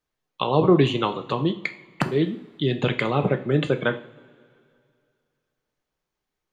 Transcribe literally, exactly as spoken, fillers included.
A l'obra original d'Atòmic, Turell hi intercalà fragments de caràcter polític.